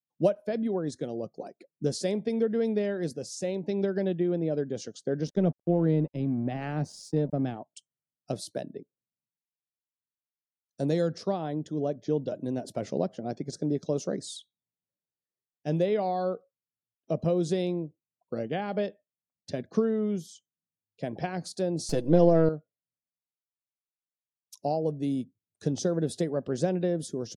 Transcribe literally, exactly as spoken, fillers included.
what February is going to look like. The same thing they're doing there is the same thing they're going to do in the other districts. They're just going to pour in a massive amount of spending. And they are trying to elect Jill Dutton in that special election. I think it's going to be a close race. And they are opposing Greg Abbott, Ted Cruz, Ken Paxton, Sid Miller, all of the conservative state representatives who are